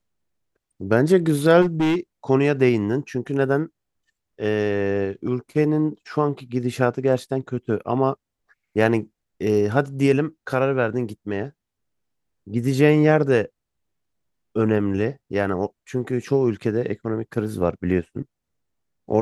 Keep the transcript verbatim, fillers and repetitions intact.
Bence güzel bir konuya değindin. Çünkü neden? Ee, ülkenin şu anki gidişatı gerçekten kötü. Ama yani e, hadi diyelim karar verdin gitmeye. Gideceğin yer de önemli. Yani o, çünkü çoğu ülkede ekonomik kriz var biliyorsun.